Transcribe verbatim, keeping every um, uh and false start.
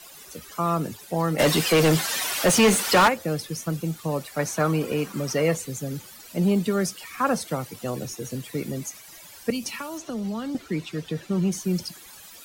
to calm, inform, educate him, as he is diagnosed with something called trisomy eight mosaicism, and he endures catastrophic illnesses and treatments. But he tells the one creature to whom he seems to